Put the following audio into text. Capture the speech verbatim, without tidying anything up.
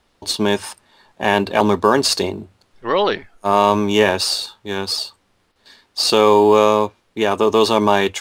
Goldsmith and Elmer Bernstein. Really? Um, yes, yes. So, uh, yeah, th those are my